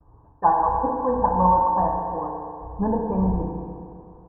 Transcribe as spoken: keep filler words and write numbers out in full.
styles typically have lower clamp force, limiting use.